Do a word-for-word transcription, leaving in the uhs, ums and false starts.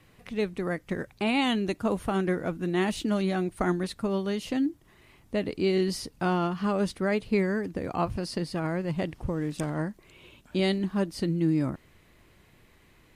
executive director and the co-founder of the National Young Farmers Coalition that is uh, housed right here. The offices are, the headquarters are, in Hudson, New York.